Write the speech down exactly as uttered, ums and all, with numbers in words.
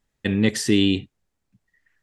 and Nixie